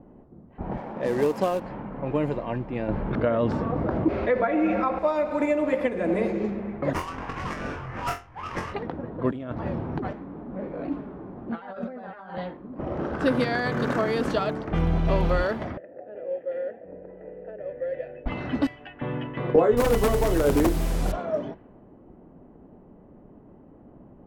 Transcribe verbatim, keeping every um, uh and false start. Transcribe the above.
Hey, real talk, I'm going for the aunties, the girls. Hey, bhai, ਆਪਾਂ ਕੁੜੀਆਂ ਨੂੰ ਵੇਖਣ ਜਾਂਦੇ ਕੁੜੀਆਂ to hear Notorious Judge over and over and over again. Why are you on the front of that, dude?